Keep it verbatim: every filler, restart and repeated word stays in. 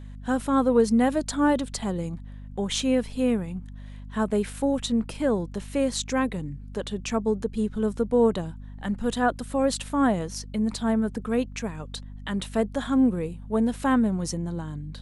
Her father was never tired of telling, or she of hearing, how they fought and killed the fierce dragon that had troubled the people of the border, and put out the forest fires in the time of the great drought, and fed the hungry when the famine was in the land.